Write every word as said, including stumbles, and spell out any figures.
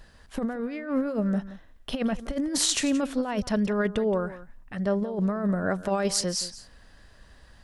From a rear room came a thin stream of light under a door, and a low murmur of voices.